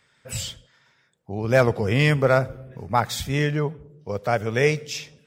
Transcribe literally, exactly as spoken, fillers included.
O Lelo Coimbra, o Max Filho, o Otávio Leite,